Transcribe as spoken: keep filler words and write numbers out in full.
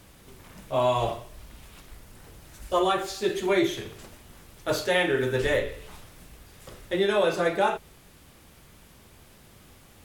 uh, a life situation, a standard of the day. And you know, as I got